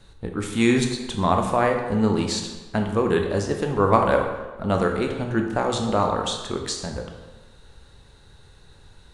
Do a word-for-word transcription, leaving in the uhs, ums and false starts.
It refused to modify it in the least, and voted, as if in bravado, another eight hundred thousand dollars to extend it.